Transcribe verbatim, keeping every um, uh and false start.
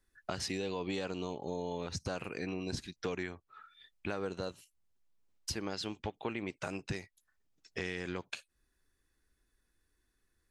así de gobierno o estar en un escritorio, la verdad se me hace un poco limitante eh, lo que